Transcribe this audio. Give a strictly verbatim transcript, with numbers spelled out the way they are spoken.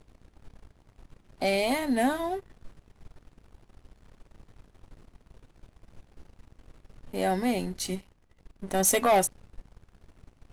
É, não, realmente. Então você gosta.